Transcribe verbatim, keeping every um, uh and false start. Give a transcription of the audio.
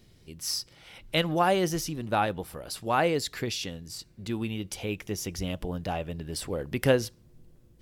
needs. And why is this even valuable for us? Why, as Christians, do we need to take this example and dive into this word? Because